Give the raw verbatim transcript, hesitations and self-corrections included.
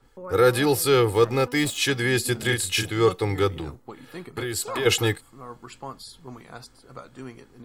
Родился в тысяча двести тридцать четвёртом году. Приспешник